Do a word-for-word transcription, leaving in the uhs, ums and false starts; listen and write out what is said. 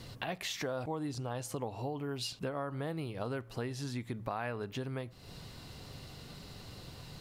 Extra for these nice little holders, there are many other places you could buy legitimate